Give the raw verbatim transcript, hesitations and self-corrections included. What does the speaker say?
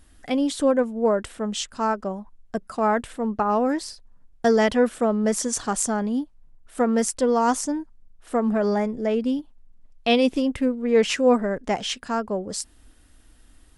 Any sort of word from Chicago. A card from Bowers. A letter from Missus Hassani. From Mister Lawson. From her landlady. Anything to reassure her that Chicago was